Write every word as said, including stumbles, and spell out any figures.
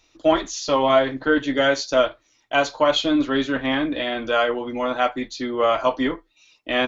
points, so I encourage you guys to ask questions, raise your hand, and I will be more than happy to uh, help you. And